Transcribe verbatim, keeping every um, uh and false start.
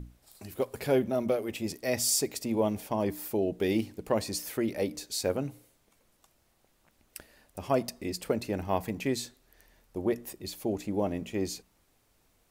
You've got the code number, which is S six one five four B. The price is three eight seven. The height is twenty and a half inches. The width is forty-one inches.